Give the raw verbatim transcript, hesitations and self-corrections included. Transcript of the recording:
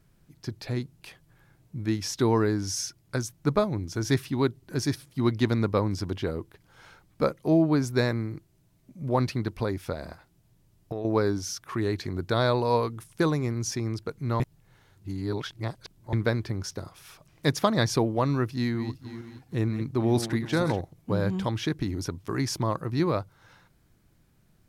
to take the stories as the bones, as if you were as if you were given the bones of a joke, but always then wanting to play fair, always creating the dialogue, filling in scenes, but not inventing stuff. It's funny, I saw one review in the Wall Street Journal where mm-hmm. Tom Shippey, who's a very smart reviewer,